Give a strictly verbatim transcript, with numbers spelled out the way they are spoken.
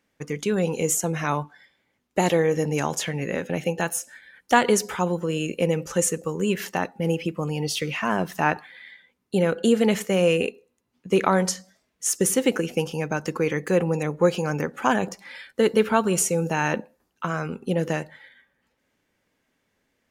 what they're doing is somehow better than the alternative. And I think that's that is probably an implicit belief that many people in the industry have, that, you know, even if they they aren't specifically thinking about the greater good when they're working on their product, they, they probably assume that, um, you know, the